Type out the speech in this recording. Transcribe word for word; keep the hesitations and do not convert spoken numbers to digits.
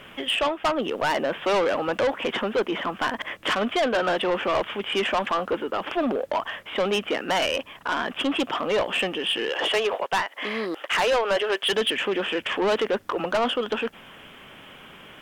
双方以外呢，所有人我们都可以称作第三方。常见的呢，就是说夫妻双方各自的父母、兄弟姐妹啊、呃、亲戚朋友，甚至是生意伙伴。嗯，还有呢，就是值得指出，就是除了这个我们刚刚说的都是